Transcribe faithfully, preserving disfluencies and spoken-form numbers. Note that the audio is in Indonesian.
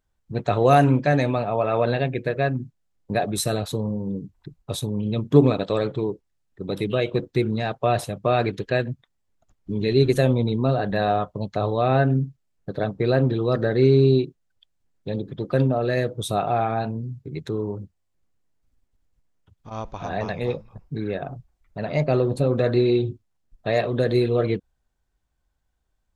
Pengetahuan kan emang awal-awalnya kan kita kan nggak bisa langsung langsung nyemplung lah kata orang tuh, tiba-tiba ikut timnya apa siapa gitu kan. Jadi kita minimal ada pengetahuan, keterampilan di luar dari yang dibutuhkan oleh perusahaan gitu. Ah, Nah, paham, paham, enaknya paham. iya. Enaknya kalau misalnya udah di kayak udah di luar gitu